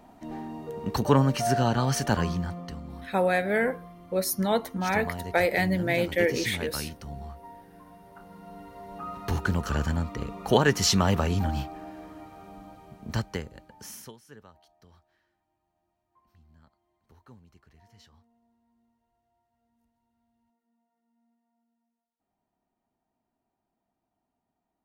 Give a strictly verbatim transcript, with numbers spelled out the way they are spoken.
心の傷が表せたらいいなって思う。However, was not marked by any major issues. 僕の体なんて壊れてしまえばいいのに。だってそうすればきっとみんな僕を見てくれるでしょ。